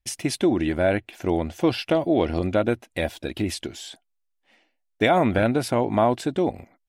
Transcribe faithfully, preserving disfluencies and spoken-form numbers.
ett historieverk från första århundradet efter Kristus. Det användes av Mao Zedong